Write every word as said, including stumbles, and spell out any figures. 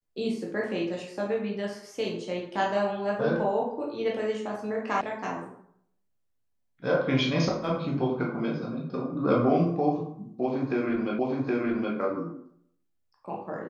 Isso, perfeito. Acho que só bebida é o suficiente. Aí cada um leva um É, pouco e depois a gente passa no mercado pra casa. é, porque a gente nem sabe o que o povo quer comer também. Então é bom o povo, o povo inteiro ir no, mer- o povo inteiro ir no mercado. Concordo.